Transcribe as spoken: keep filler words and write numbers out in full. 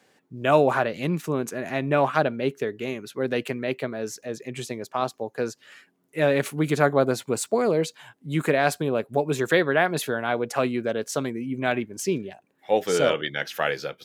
know how to influence and, and know how to make their games where they can make them as, as interesting as possible. Cause uh, if we could talk about this with spoilers, you could ask me like, what was your favorite atmosphere? And I would tell you that it's something that you've not even seen yet. Hopefully so, that'll be next Friday's episode.